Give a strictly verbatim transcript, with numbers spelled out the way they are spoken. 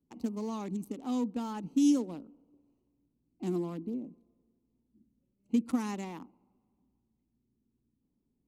to the Lord. He said, "Oh, God, heal her." And the Lord did. He cried out.